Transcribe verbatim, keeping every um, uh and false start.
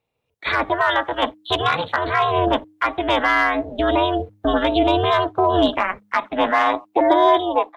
อาจจะว่าเราก็แบบคิดว่าที่ฝั่งไทยแบบอาจจะแบบว่าอยู่ในสมมติว่าอยู่ในเมืองกรุงนี่ก็อาจจะแบบว่าเจริญแบบ